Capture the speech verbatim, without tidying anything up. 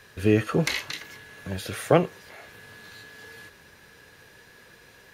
vehicle. There's the front.